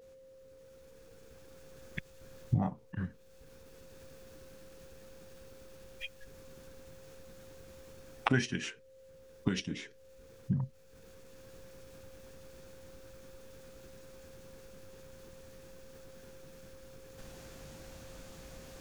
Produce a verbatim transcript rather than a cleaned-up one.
Ja. Richtig, richtig. Ja.